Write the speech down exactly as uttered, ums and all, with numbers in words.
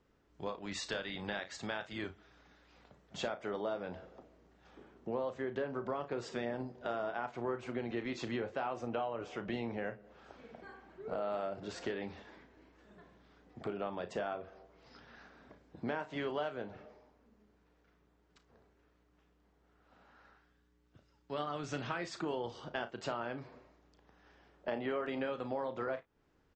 what we study next. Matthew chapter eleven. Well, if you're a Denver Broncos fan, uh, afterwards we're going to give each of you one thousand dollars for being here. Uh, just kidding. Put it on my tab. Matthew eleven. Well, I was in high school at the time, and you already know the moral direction